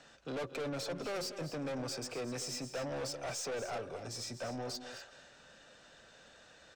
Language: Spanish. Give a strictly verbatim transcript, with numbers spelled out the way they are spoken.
Lo que nosotros entendemos es que necesitamos hacer algo, necesitamos